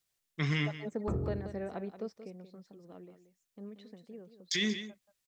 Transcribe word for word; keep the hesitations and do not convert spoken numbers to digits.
Ujú. También se pueden hacer hábitos que no son saludables en muchos sentidos, o sea, Sí,